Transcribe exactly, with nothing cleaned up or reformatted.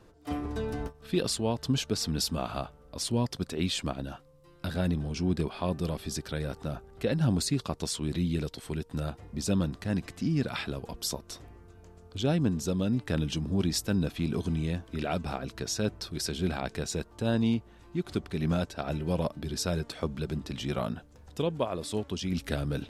في أصوات مش بس بنسمعها، أصوات بتعيش معنا، أغاني موجودة وحاضرة في ذكرياتنا كأنها موسيقى تصويرية لطفولتنا بزمن كان كتير أحلى وأبسط. جاي من زمن كان الجمهور يستنى فيه الأغنية، يلعبها على الكاسيت ويسجلها على كاسيت تاني، يكتب كلماتها على الورق برسالة حب لبنت الجيران. تربى على صوته جيل كامل،